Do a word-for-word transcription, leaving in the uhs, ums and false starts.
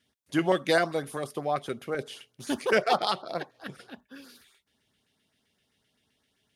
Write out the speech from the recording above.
Do more gambling for us to watch on Twitch.